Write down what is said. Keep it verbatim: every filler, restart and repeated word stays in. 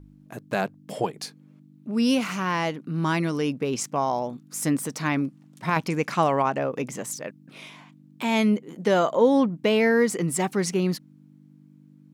at that point? We had minor league baseball since the time practically Colorado existed. And the old Bears and Zephyrs games,